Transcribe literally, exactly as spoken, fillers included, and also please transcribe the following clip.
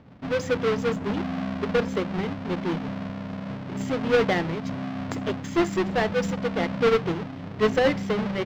This supposes the upper segment material. Severe damage. Excessive phagocytic activity results in